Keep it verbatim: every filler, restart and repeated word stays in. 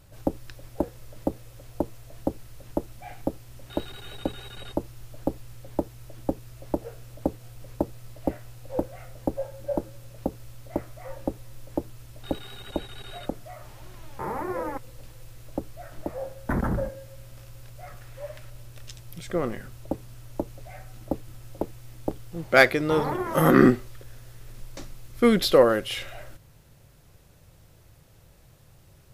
Let's go in here. Back in the um, food storage.